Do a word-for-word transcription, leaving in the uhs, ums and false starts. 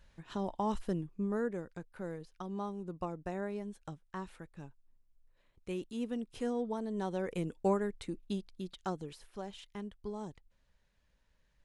how often murder occurs among the barbarians of Africa. They even kill one another in order to eat each other's flesh and blood.